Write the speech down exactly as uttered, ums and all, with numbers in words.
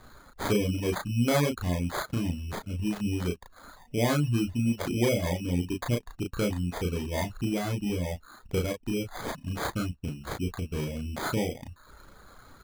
the most melancholy strains of his music. One who well knows detects the presence of a lofty ideal that uplifts and strengthens the prevailing soul.